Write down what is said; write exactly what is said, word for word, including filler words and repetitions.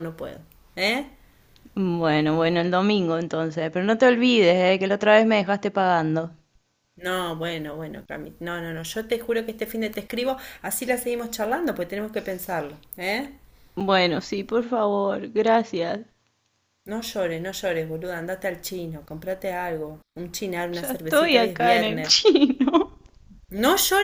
no puedo. ¿Eh? Bueno, bueno, el domingo entonces. Pero no te olvides, ¿eh? Que la otra vez me dejaste pagando. No, bueno, bueno, Cami. No, no, no. Yo te juro que este fin de te escribo, así la seguimos charlando, pues tenemos que pensarlo. ¿Eh? Bueno, sí, por favor, gracias. No llores, no llores, boluda. Andate al chino, comprate algo. Un chinar, una Ya estoy cervecita, hoy es acá en el viernes. chino. No llores.